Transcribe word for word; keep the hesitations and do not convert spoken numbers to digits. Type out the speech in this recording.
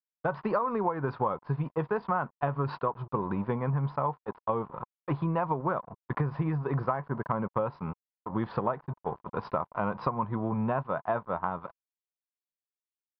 That's the only way this works. If he, if this man ever stops believing in himself, it's over. He never will, because he's exactly the kind of person that we've selected for for this stuff, and it's someone who will never, ever have